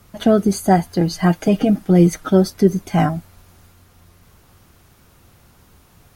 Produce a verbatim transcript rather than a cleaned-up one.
Natural disasters have taken place close to the town.